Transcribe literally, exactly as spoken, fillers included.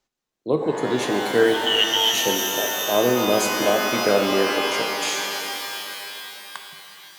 Local tradition encouraged that farming must not be done near the church.